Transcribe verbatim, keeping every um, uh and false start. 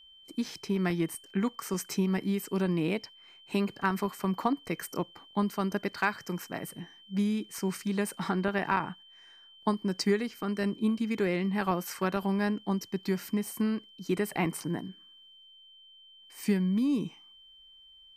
Ich-Thema jetzt Luxusthema ist oder nicht, hängt einfach vom Kontext ab und von der Betrachtungsweise, wie so vieles andere auch. Und natürlich von den individuellen Herausforderungen und Bedürfnissen jedes Einzelnen. Für mich